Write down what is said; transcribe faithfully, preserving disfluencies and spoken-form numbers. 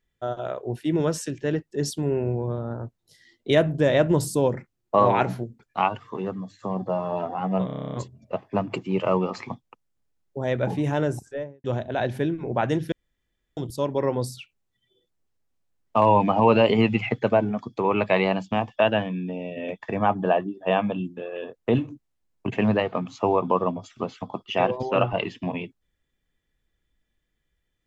وفي ممثل تالت اسمه آه، اياد اياد نصار، لو اه، عارفه. عارفه اياد نصار ده، عمل آه، افلام كتير قوي اصلا. وهيبقى فيه هنا الزاهد وهي... لا الفيلم، وبعدين الفيلم متصور بره مصر. اه، ما هو ده، هي دي الحته بقى اللي انا كنت بقول لك عليها. انا سمعت فعلا ان كريم عبد العزيز هيعمل آه، فيلم، والفيلم ده هيبقى مصور بره مصر، بس ما كنتش عارف ايوه هو ده. الصراحه اسمه ايه.